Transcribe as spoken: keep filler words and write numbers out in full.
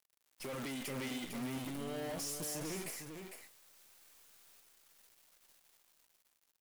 Do you want to be, do you want to be, do you want to be more specific?